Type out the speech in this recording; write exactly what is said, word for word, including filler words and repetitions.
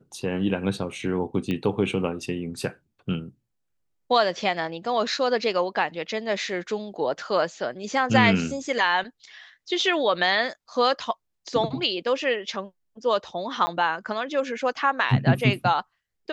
前一两个小时，我估计都会受到一些影响。嗯我的天呐，你跟我说的这个，我感觉真的是中国特色。你像在嗯新西兰，就是我们和同总理都是乘坐同航班，可能就是说他买的这个，